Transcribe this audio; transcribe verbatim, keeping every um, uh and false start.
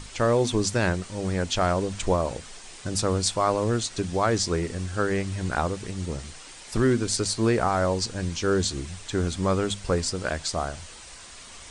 Charles was then only a child of twelve, and so his followers did wisely in hurrying him out of England, through the Scilly Isles and Jersey, to his mother's place of exile.